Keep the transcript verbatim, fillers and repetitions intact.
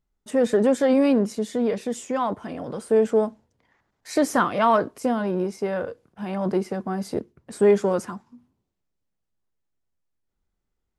确实，就是因为你其实也是需要朋友的，所以说是想要建立一些朋友的一些关系，所以说才